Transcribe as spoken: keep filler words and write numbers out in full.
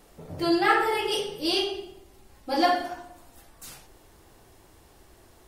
तुलना करें कि एक मतलब